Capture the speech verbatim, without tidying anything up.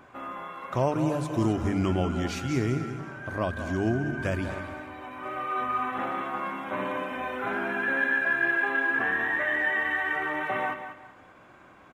کاری از گروه نمایشی رادیو دری.